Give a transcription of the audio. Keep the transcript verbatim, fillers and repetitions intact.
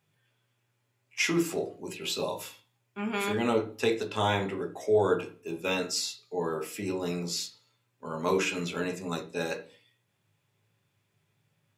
truthful with yourself. Mm-hmm. If you're going to take the time to record events or feelings or emotions or anything like that,